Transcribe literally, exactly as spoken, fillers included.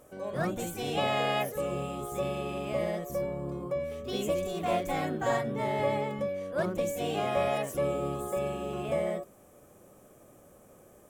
Und ich sehe es, ich sehe zu, wie sich die Welten wandeln. Und ich sehe es, ich sehe